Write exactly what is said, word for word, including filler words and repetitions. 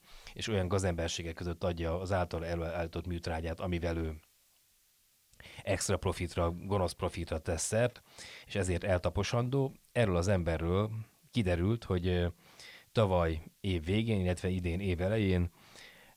és olyan gazemberségek között adja az által előállított műtrágyát, amivel ő extra profitra, gonosz profitra tesz szert, és ezért eltaposandó. Erről az emberről kiderült, hogy tavaly év végén, illetve idén év elején